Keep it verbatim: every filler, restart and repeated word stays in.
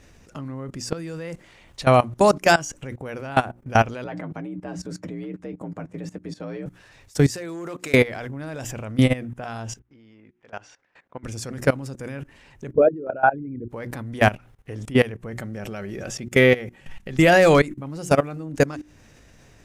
a un nuevo episodio de Chava Podcast. Recuerda darle a la campanita, suscribirte y compartir este episodio. Estoy seguro que alguna de las herramientas y de las conversaciones que vamos a tener le puede ayudar a alguien y le puede cambiar el día y le puede cambiar la vida. Así que el día de hoy vamos a estar hablando de un tema